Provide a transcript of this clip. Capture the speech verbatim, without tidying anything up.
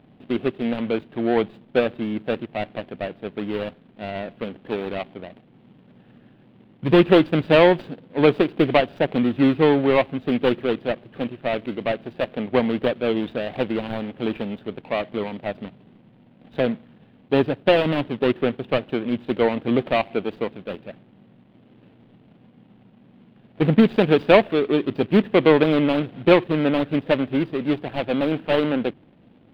to be hitting numbers towards thirty, thirty-five petabytes every year uh, for a period after that. The data rates themselves, although six gigabytes a second is usual, we're often seeing data rates up to twenty-five gigabytes a second when we get those uh, heavy ion collisions with the quark-gluon plasma. So there's a fair amount of data infrastructure that needs to go on to look after this sort of data. The computer center itself, it's a beautiful building in, built in the nineteen seventies. It used to have a mainframe and a